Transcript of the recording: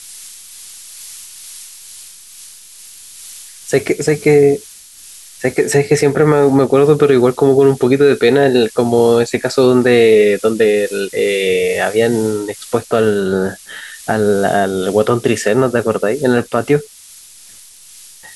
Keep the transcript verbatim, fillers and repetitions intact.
Sé que, sé que, sé que, sé que siempre me, me acuerdo, pero igual como con un poquito de pena, el, como ese caso donde, donde el, eh, habían expuesto al, al, al guatón Tricer, ¿no te acordáis? En el patio.